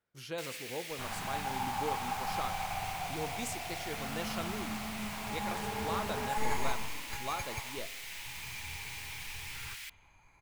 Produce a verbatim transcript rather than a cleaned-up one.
вже заслуговує максимальної любові і пошани. Його бісить те, що його не шанують. Якраз влада не проблема. Влада є.